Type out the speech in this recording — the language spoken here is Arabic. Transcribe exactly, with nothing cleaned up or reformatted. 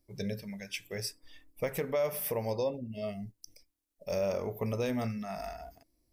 ودنيتهم ما كانتش كويسه. فاكر بقى في رمضان، آه، آه، وكنا دايما